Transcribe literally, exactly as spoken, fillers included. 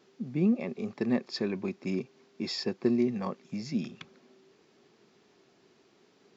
being an Internet celebrity is certainly not easy